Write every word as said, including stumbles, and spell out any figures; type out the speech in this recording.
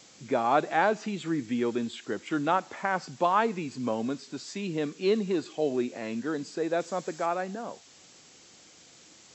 God, as he's revealed in Scripture, not pass by these moments to see him in his holy anger and say, that's not the God I know.